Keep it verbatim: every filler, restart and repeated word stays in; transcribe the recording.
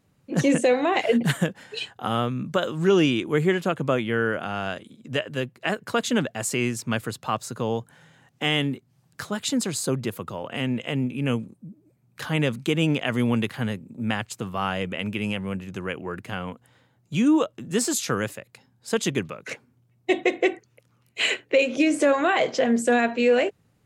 Thank you so much. um, but really, we're here to talk about your uh, the, the collection of essays, My First Popsicle, and collections are so difficult, and and you know, kind of getting everyone to kind of match the vibe and getting everyone to do the right word count. You, this is terrific. Such a good book. Thank you so much. I'm so happy you like it.